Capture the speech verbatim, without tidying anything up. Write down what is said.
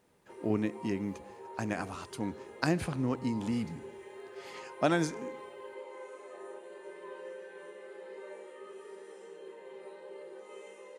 ohne irgendeine Erwartung. Einfach nur ihn lieben. Und dann ist,